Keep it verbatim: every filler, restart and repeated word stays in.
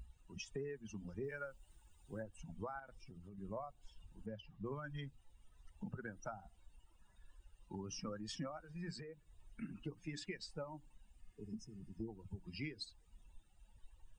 o Esteves, o Moreira, o Edson Duarte, o Júlio Lopes, o Décio Doni, cumprimentar os senhores e senhoras e dizer que eu fiz questão, ele me deu há poucos dias,